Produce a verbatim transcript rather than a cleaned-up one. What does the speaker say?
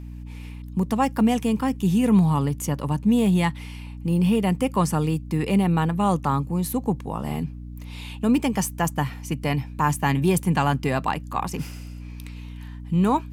Mutta vaikka melkein kaikki hirmuhallitsijat ovat miehiä, niin heidän tekonsa liittyy enemmän valtaan kuin sukupuoleen. No mitenkäs tästä sitten päästään viestintäalan työpaikkaasi? No,